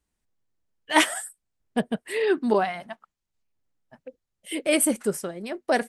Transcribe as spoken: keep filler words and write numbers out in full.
Bueno, ese es tu sueño. Perfecto.